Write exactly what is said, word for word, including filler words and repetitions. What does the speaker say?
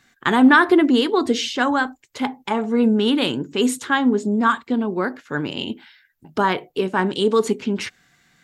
And I'm not going to be able to show up to every meeting. FaceTime was not going to work for me. But if I'm able to control